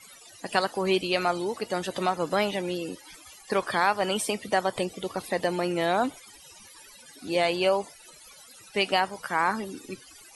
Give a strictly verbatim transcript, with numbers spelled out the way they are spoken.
aquela correria maluca, então já tomava banho, já me trocava, nem sempre dava tempo do café da manhã. E aí eu pegava o carro e